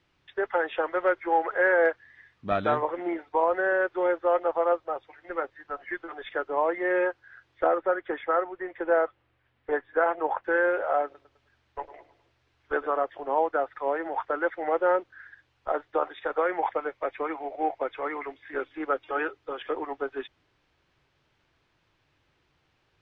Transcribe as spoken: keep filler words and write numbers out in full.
پنجشنبه و جمعه بله. در واقع میزبان دو هزار نفر از مسئولین وسیع دانشجوی دانشکده‌های سراسر کشور بودیم که در هجده نقطه از وزارتخونه‌ها و دستگاه‌های مختلف اومدن، از دانشکده‌های مختلف، بچه‌های حقوق، بچه‌های علوم سیاسی، بچه‌های دانشگاه علوم پزشکی